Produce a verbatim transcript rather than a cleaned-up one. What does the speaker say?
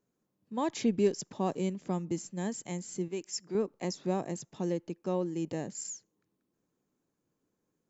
More tributes poured in from business and civics groups as well as political leaders.